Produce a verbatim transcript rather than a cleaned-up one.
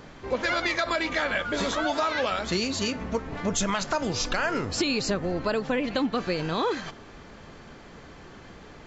La teva amiga americana, vés a saludar-la. Sí, sí, pot, potser m'està buscant. Sí, segur, per oferir-te un paper, no?